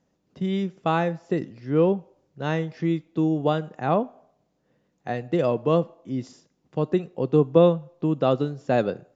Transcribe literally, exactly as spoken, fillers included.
T five six zero nine three two one L and date of birth is fourteen October two thousand seven